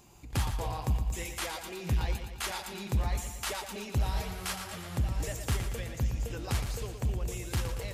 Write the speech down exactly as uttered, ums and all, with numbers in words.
Pop off, they got me hype, got me right, got me live. Let's bring fantasies to life, so cool and need a little